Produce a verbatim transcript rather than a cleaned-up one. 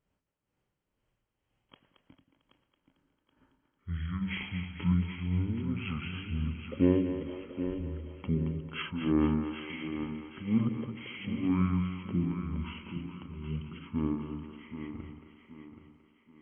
Если ты